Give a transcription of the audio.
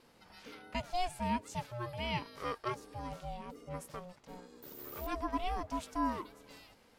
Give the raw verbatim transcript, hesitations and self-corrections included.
Какие советы помогли Асе Пелагее от наставника? Она говорила то, что